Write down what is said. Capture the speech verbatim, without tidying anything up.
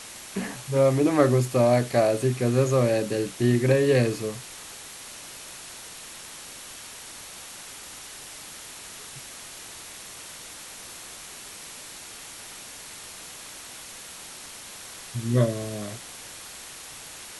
No, a mí no me gustaba casi, ¿qué es eso de- del tigre y eso? No.